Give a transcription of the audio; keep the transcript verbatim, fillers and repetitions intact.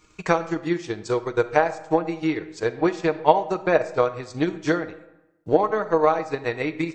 contributions over the past twenty years and wish him all the best on his new journey. Warner Horizon and A B C